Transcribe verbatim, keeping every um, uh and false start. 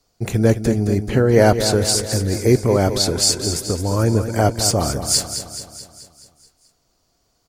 Connecting the periapsis and the apoapsis is the line of apsides.